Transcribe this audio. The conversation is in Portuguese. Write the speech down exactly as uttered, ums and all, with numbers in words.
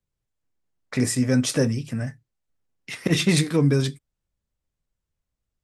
Inclusive é no Titanic, né? A gente ficou mesmo.